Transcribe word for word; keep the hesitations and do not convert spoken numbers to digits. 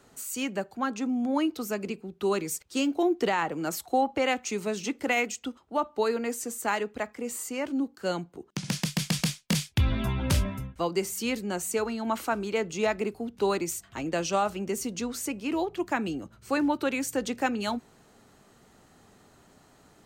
parecida com a de muitos agricultores que encontraram nas cooperativas de crédito o apoio necessário para crescer no campo. Valdecir nasceu em uma família de agricultores. Ainda jovem, decidiu seguir outro caminho. Foi motorista de caminhão